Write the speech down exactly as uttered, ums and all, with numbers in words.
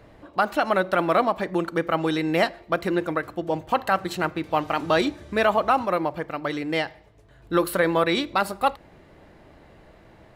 បានធ្លាប់មកនៅត្រឹមmột trăm hai mươi bốn phẩy sáuលាននាក់បើធៀបនឹងកម្រិតខ្ពស់បំផុតកាលពីឆ្នាំពីរពាន់ប្រាំបីមានរហូតដល់một trăm hai mươi támលាននាក់លោកស្រី Mori បានសង្កត់